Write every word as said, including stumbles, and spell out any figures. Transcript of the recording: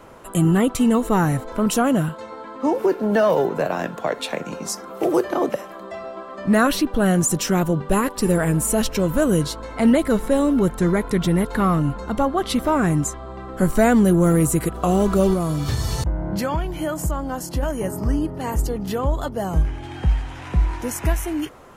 In nineteen oh five, from China. Who would know that I'm part Chinese? Who would know that? Now she plans to travel back to their ancestral village and make a film with director Jeanette Kong about what she finds. Her family worries it could all go wrong. Join Hillsong Australia's lead pastor Joel Abell discussing the